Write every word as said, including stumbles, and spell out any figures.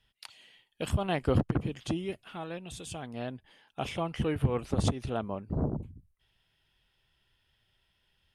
Ychwanegwch pupur du, halen os oes angen, a llond llwy fwrdd o sudd lemon.